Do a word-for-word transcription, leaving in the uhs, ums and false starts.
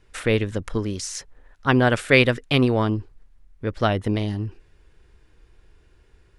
"Afraid of the police? I'm not afraid of anyone," replied the man.